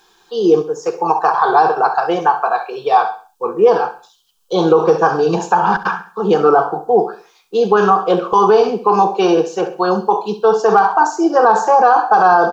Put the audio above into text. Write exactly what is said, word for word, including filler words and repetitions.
y empecé como que a jalar la cadena para que ella volviera, en lo que también estaba cogiendo la pupú. Y bueno, el joven como que se fue un poquito, se bajó así de la acera para